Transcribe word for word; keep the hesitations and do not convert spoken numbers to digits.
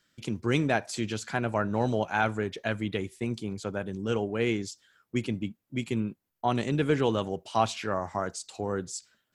we can bring that to just kind of our normal, average, everyday thinking, so that in little ways we can be, we can on an individual level posture our hearts towards